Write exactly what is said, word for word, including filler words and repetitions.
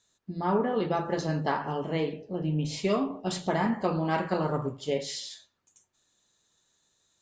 Maura li va presentar al rei la dimissió esperant que el monarca la rebutgés.